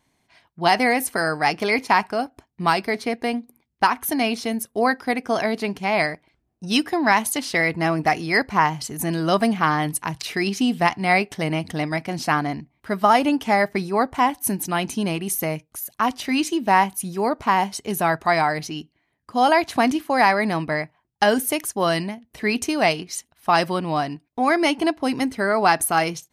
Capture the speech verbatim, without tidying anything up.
Whether it's for a regular checkup, microchipping, vaccinations, or critical urgent care, you can rest assured knowing that your pet is in loving hands at Treaty Veterinary Clinic Limerick and Shannon, providing care for your pet since nineteen eighty-six. At Treaty Vets, your pet is our priority. Call our twenty-four hour number oh six one, three two eight, five one one or make an appointment through our website